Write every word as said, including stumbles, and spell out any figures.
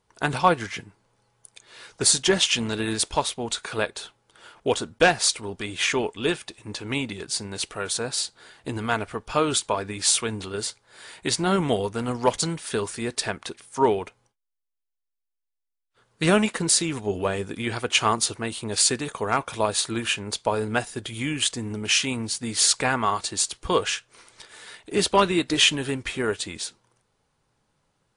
and hydrogen. The suggestion that it is possible to collect what at best will be short-lived intermediates in this process, in the manner proposed by these swindlers, is no more than a rotten, filthy attempt at fraud. The only conceivable way that you have a chance of making acidic or alkali solutions by the method used in the machines these scam artists push is by the addition of impurities.